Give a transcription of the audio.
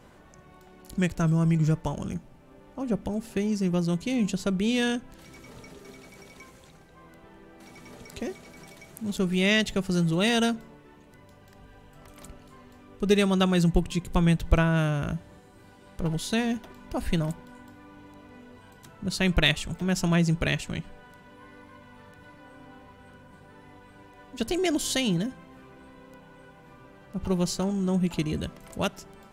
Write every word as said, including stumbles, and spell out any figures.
Como é que tá meu amigo Japão ali? Ah, o Japão fez a invasão aqui, a gente já sabia. Ok. União Soviética fazendo zoeira. Poderia mandar mais um pouco de equipamento pra... Pra você. Tá afinal. Começar empréstimo. Começa mais empréstimo aí. Já tem menos cem, né? Aprovação não requerida. What?